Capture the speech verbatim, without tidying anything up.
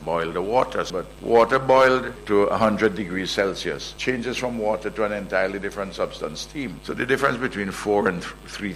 boil the water. But water boiled to one hundred degrees Celsius changes from water to an entirely different substance, steam. So the difference between four and th- three